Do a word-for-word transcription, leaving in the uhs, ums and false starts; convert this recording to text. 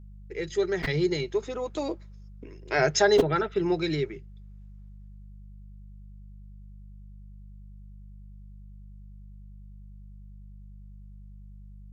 Actual में है ही नहीं, तो फिर वो तो अच्छा नहीं होगा ना फिल्मों के लिए भी।